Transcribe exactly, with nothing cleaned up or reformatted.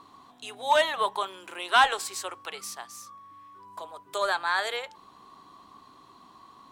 y vuelvo con regalos y sorpresas. Como toda madre,